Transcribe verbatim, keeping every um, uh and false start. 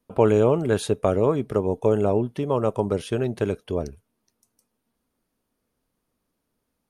Napoleón les separó y provocó en la última una conversión intelectual.